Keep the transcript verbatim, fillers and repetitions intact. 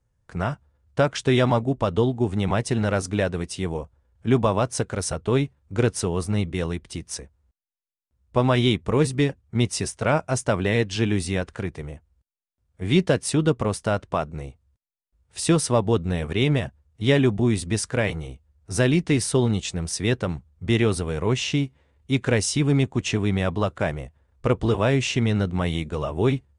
окна, так что я могу подолгу внимательно разглядывать его, любоваться красотой грациозной белой птицы. По моей просьбе медсестра оставляет жалюзи открытыми. Вид отсюда просто отпадный. Все свободное время я любуюсь бескрайней, залитой солнечным светом, березовой рощей и красивыми кучевыми облаками, проплывающими над моей головой